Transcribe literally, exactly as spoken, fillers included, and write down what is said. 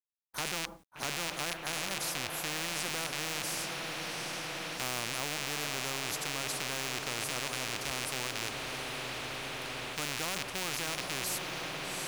I don't, I don't, I, I have some theories about this. Um, I won't get into those too much today because I don't have the time for it. But when God pours out His